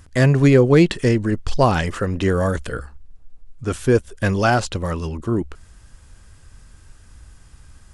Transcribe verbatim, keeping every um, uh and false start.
And we await a reply from Dear Arthur, the fifth and last of our little group.